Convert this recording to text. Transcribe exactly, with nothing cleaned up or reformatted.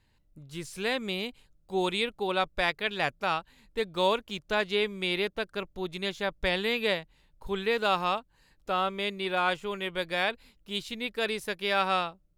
जिसलै में कोरियर कोला पैकट लैता ते गौर कीता जे एह् मेरे तक्कर पुज्जने शा पैह्‌लें गै खु'ल्ले दा हा तां में निराश होने बगैर किश नेईं करी सकेआ हा।